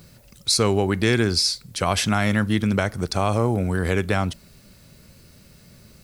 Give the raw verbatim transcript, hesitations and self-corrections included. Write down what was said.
So what we did is Josh and I interviewed in the back of the Tahoe when we were headed down